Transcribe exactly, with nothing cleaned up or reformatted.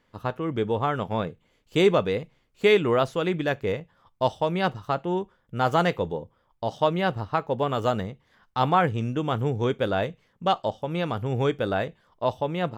ভাষাটোৰ ব্যৱহাৰ নহয় সেইবাবে সেই ল'ৰা-ছোৱালীবিলাকে অসমীয়া ভাষাটো নাজানে ক'ব অসমীয়া ভাষা ক'ব নাজানে আমাৰ হিন্দু মানুহ হৈ পেলাই বা অসমীয়া মানুহ হৈ পেলাই অসমীয়া